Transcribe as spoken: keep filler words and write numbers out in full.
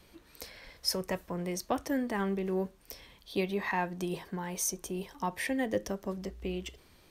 So tap on this button down below. Here you have the My City option at the top of the page.